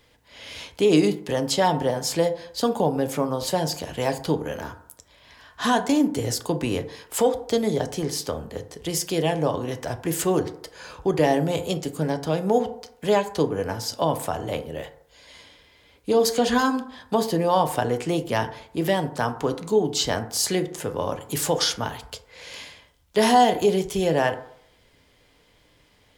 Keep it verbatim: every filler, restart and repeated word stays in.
Det är utbränt kärnbränsle som kommer från de svenska reaktorerna. Hade inte S K B fått det nya tillståndet riskerar lagret att bli fullt och därmed inte kunna ta emot reaktorernas avfall längre. I Oskarshamn måste nu avfallet ligga i väntan på ett godkänt slutförvar i Forsmark. Det här irriterar